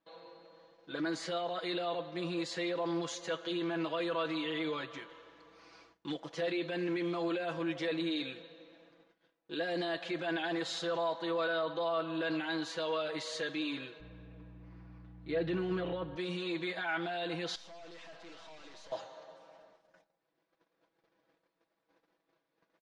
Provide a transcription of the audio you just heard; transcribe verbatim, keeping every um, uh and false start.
لمن سار إلى ربه سيرا مستقيما غير ذي عوج مقتربا من مولاه الجليل لا ناكبا عن الصراط ولا ضالا عن سواء السبيل يدنو من ربه بأعماله الصالحة الخالصة